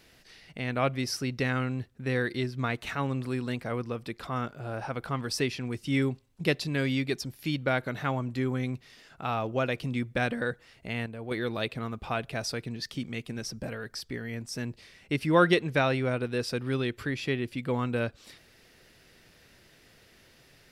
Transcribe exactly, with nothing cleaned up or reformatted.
And obviously down there is my Calendly link. I would love to con- uh, have a conversation with you, get to know you, get some feedback on how I'm doing, uh, what I can do better, and uh, what you're liking on the podcast, so I can just keep making this a better experience. And if you are getting value out of this, I'd really appreciate it if you go on to